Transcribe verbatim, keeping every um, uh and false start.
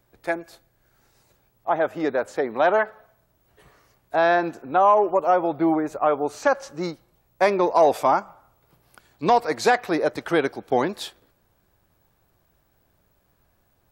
attempt. I have here that same ladder. And now what I will do is I will set the angle alpha, not exactly at the critical point,